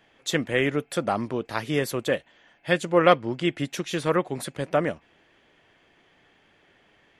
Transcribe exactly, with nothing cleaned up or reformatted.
친 베이루트 남부 다히에 소재 헤즈볼라 무기 비축시설을 공습했다며